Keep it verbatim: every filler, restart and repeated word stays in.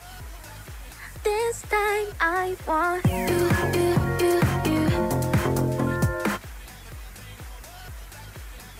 This time I want you, you, you, you.